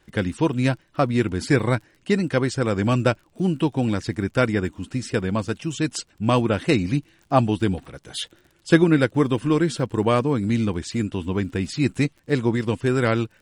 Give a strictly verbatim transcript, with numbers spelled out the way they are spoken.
California, Javier Becerra, quien encabeza la demanda junto con la secretaria de Justicia de Massachusetts, Maura Haley, ambos demócratas. Según el Acuerdo Flores, aprobado en mil novecientos noventa y siete, el gobierno federal